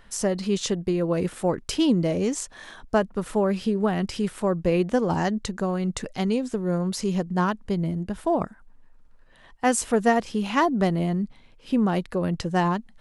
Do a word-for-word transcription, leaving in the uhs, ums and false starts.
said he should be away fourteen days, but before he went he forbade the lad to go into any of the rooms he had not been in before. As for that he had been in, he might go into that,